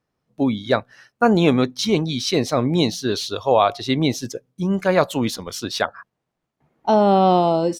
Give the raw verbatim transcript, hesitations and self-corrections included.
不一样。那你有没有建议线上面试的时候啊，这些面试者应该要注意什么事项啊？呃，